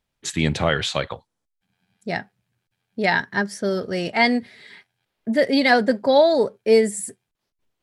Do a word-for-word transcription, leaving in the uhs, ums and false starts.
the entire cycle. Yeah. Yeah, absolutely. And the, you know, the goal is